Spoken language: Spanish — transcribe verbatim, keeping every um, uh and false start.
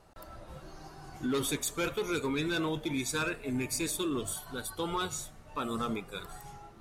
Los expertos recomiendan no utilizar en exceso los, las tomas panorámicas.